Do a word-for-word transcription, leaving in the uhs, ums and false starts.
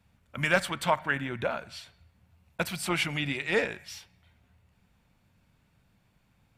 I mean, that's what talk radio does. That's what social media is.